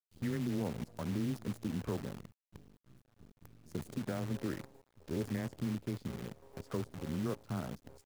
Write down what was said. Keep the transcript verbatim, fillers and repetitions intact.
here in New Orleans on news and student programming. Since two thousand three, Willis Mass Communication Unit has hosted the New York Times